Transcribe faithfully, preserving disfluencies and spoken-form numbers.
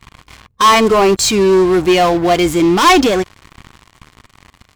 I'm going to reveal what is in my daily